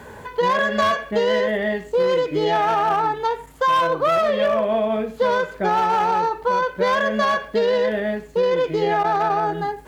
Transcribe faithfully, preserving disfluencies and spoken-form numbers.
Тернати сірдя над Савгою, все скапа, пернати сірдя над